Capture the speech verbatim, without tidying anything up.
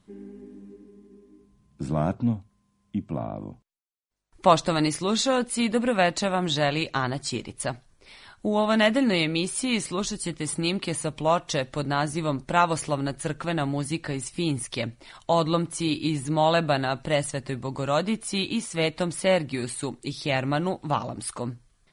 Zlatno i plavo. Poštovani slušaoci, dobroveče vam želi Ana Ćirica. U ovonedeljnoj emisiji slušat ćete snimke sa ploče pod nazivom Pravoslavna crkvena muzika iz Finske, odlomci iz molebana Presvetoj Bogorodici i Svetom Sergijusu i Hermanu Valamskom.